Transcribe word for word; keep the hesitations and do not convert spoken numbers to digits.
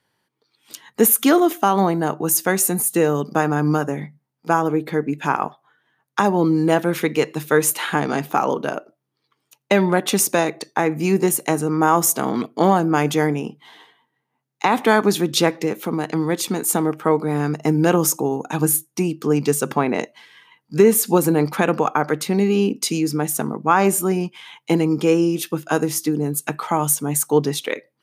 The skill of following up was first instilled by my mother, Valerie Kirby Powell. I will never forget the first time I followed up. In retrospect, I view this as a milestone on my journey. After I was rejected from an enrichment summer program in middle school, I was deeply disappointed. This was an incredible opportunity to use my summer wisely and engage with other students across my school district.